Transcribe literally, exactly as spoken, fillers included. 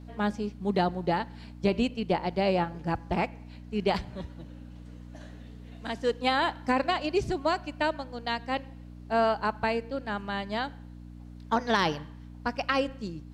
masih muda-muda, jadi tidak ada yang gaptek, tidak. Maksudnya karena ini semua kita menggunakan uh, apa itu namanya online, pakai I T.